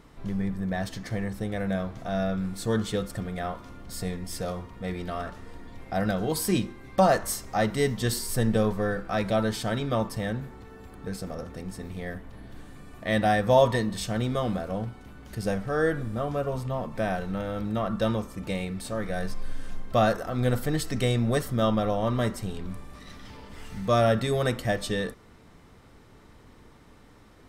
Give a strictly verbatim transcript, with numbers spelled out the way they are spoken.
maybe the Master Trainer thing, I don't know. Um, Sword and Shield's coming out soon, so maybe not. I don't know, we'll see. But I did just send over, I got a Shiny Meltan. There's some other things in here. And I evolved it into Shiny Melmetal, because I've heard Melmetal's not bad, and I'm not done with the game. Sorry guys. But I'm going to finish the game with Melmetal on my team. But I do want to catch it.